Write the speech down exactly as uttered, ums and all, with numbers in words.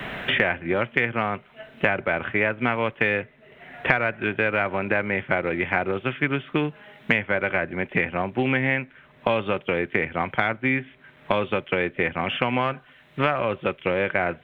شهریار تهران در برخی از مقاطع تردد روان در محورهای هراز و فیروزکوه، محور قدیم تهران بومهن، آزادراه تهران پردیس، آزادراه تهران شمال و آزادراه غزه